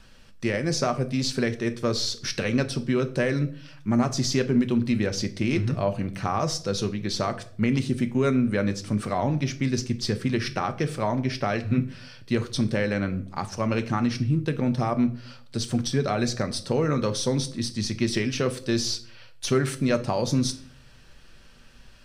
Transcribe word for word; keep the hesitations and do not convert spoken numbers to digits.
Die eine Sache, die ist vielleicht etwas strenger zu beurteilen. Man hat sich sehr bemüht um Diversität, mhm. auch im Cast. Also wie gesagt, männliche Figuren werden jetzt von Frauen gespielt. Es gibt sehr viele starke Frauengestalten, mhm. die auch zum Teil einen afroamerikanischen Hintergrund haben. Das funktioniert alles ganz toll. Und auch sonst ist diese Gesellschaft des zwölften Jahrtausends